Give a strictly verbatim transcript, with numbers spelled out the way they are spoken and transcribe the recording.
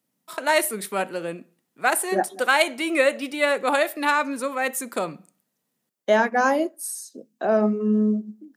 Leistungssportlerin. Was sind ja. drei Dinge, die dir geholfen haben, so weit zu kommen? Ehrgeiz, ähm,